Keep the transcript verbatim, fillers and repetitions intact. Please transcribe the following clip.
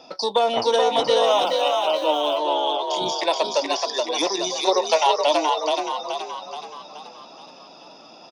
昨晩ぐらいまではあの気にしてなかったんですけど、夜にじ頃からだんだん